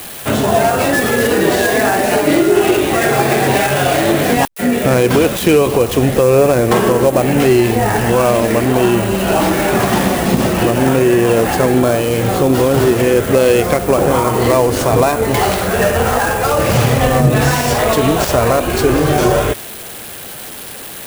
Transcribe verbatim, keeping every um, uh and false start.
Đây, bữa trưa của chúng tớ này nó có bánh mì. Wow, bánh mì. Bánh mì trong này không có gì hết. Đây các loại rau xà lát, trứng xà lát trứng.